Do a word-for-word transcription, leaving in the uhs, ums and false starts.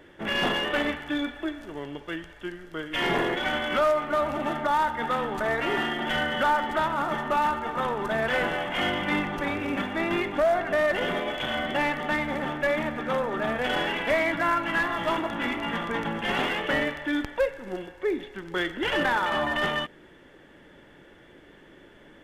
On the beat to me. Roll, roll, rock and roll, daddy. Rock, rock, rock and roll, daddy. Beat, beat, beat, work, daddy. Dance, dance, dance and go, daddy. Hands on the knives on the beat to me. Beat to beat on the beat to me. Get now.